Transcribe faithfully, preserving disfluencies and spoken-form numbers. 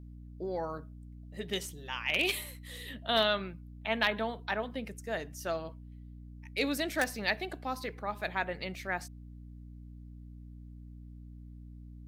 or this lie. um, and I don't, I don't think it's good. So it was interesting. I think Apostate Prophet had an interest